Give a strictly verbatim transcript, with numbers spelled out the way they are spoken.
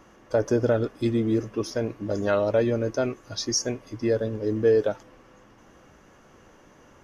Katedral hiri bihurtu zen, baina garai honetan hasi zen hiriaren gainbehera.